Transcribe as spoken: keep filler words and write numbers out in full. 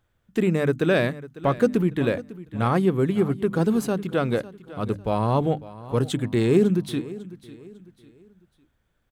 ராத்திரி நேரத்துல பக்கத்து வீட்டுல நாய வெளிய விட்டு கதவ சாத்திட்டாங்க. அது பாவம் குரைச்சுக்கிட்டே இருந்துச்சு.